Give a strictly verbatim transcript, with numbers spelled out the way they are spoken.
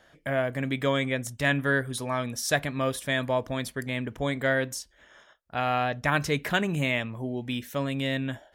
Uh, going to be going against Denver, who's allowing the second most fan ball points per game to point guards. Uh, Dante Cunningham, who will be filling in